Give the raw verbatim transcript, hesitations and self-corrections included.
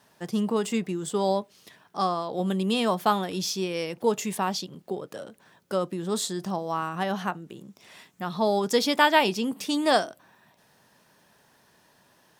听过去，比如说呃，我们里面有放了一些过去发行过的歌，比如说石头啊，还有汉民，然后这些大家已经听了，